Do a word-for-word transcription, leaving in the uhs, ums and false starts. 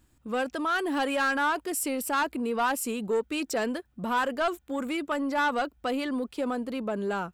वर्तमान हरियाणाक सिरसाक निवासी गोपी चन्द भार्गव पूर्वी पंजाबक पहिल मुख्यमन्त्री बनलाह।